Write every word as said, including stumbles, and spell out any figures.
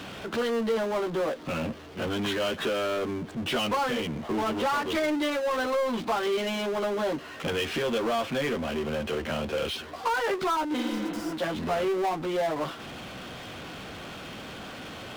Clinton didn't want to do it. Right. And then you got um, John but, McCain. Well, John McCain didn't want to lose, buddy, and he didn't want to win. And they feel that Ralph Nader might even enter the contest. I thought, just but he won't be ever.